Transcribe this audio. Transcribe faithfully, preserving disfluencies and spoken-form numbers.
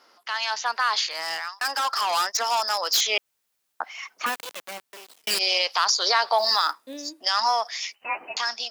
刚要上大学，然后刚高考完之后呢，我去餐厅里面去打暑假工嘛，嗯，然后餐厅